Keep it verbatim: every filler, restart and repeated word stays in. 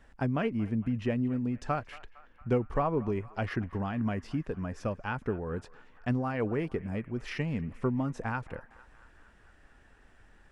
I might even be genuinely touched, though probably I should grind my teeth at myself afterwards and lie awake at night with shame for months after.